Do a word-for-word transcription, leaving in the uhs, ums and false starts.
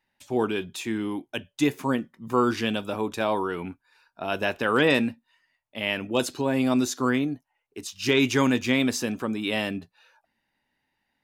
transported to a different version of the hotel room uh, that they're in. And what's playing on the screen? It's J. Jonah Jameson from the end.